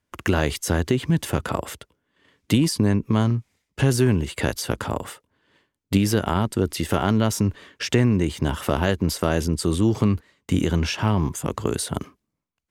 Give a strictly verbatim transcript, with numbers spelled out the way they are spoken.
gleichzeitig mitverkauft. Dies nennt man Persönlichkeitsverkauf. Diese Art wird Sie veranlassen, ständig nach Verhaltensweisen zu suchen, die Ihren Charme vergrößern.